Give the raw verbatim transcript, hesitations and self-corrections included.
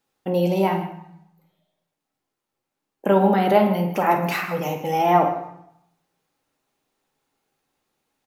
วันนี้หรือยังรู้ไหมเรื่องหนึ่งกลายเป็นข่าวใหญ่ไปแล้ว